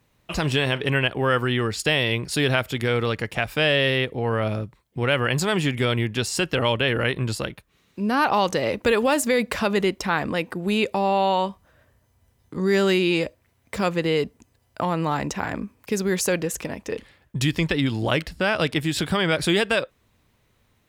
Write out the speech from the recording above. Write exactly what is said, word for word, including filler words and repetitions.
sometimes you didn't have internet wherever you were staying, so you'd have to go to like a cafe or a whatever. And sometimes you'd go and you'd just sit there all day, right? And just like... Not all day, but it was very coveted time. Like we all really coveted online time because we were so disconnected. Do you think that you liked that? Like if you, so coming back, so you had that